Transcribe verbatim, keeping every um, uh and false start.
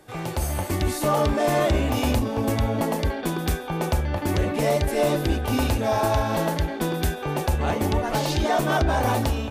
Usome elimu, wengete fikira, mayunashia mabarani.